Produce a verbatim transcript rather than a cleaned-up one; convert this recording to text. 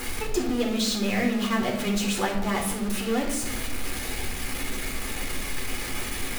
to be a missionary and have adventures like that, said Felix.